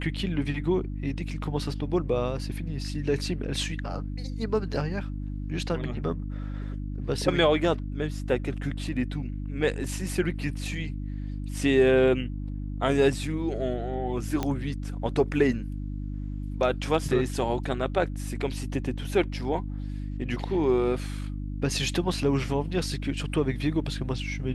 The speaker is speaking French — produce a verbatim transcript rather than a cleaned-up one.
que kill le Vigo, et dès qu'il commence à snowball, bah c'est fini. Si la team elle suit un minimum derrière, juste un ouais. minimum, bah c'est. Ouais, mais regarde, même si t'as quelques kills et tout, mais si celui qui te suit, c'est euh, un Yasuo en, en zéro huit, en top lane, bah tu vois, ouais. ça aura aucun impact. C'est comme si t'étais tout seul, tu vois. Et du coup. Euh... Bah c'est justement c'est là où je veux en venir, c'est que surtout avec Viego, parce que moi je suis